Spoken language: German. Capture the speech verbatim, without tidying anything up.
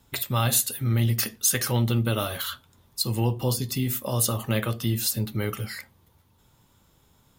liegt meist im Millisekundenbereich, sowohl positiv als auch negativ sind möglich.